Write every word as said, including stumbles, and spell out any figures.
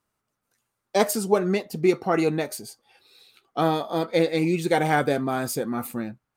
Exes wasn't meant to be a part of your nexus. Uh, um, and, and you just got to have that mindset, my friend.